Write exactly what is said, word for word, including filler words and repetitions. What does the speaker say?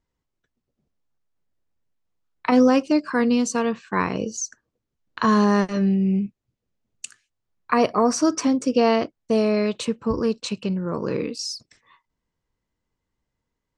I like their carne asada fries. Um, I also tend to get their Chipotle chicken rollers.